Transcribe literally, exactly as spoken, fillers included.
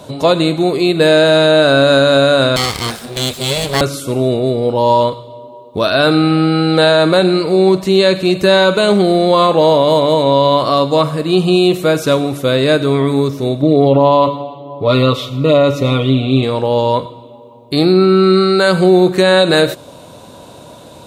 ينقلب إلى أهله مسرورا وأما من أوتي كتابه وراء ظهره فسوف يدعو ثبورا ويصلى سعيرا إنه كان